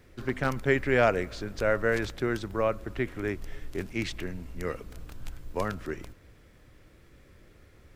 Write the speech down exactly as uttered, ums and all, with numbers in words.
has become patriotic since our various tours abroad, particularly in Eastern Europe. Born free.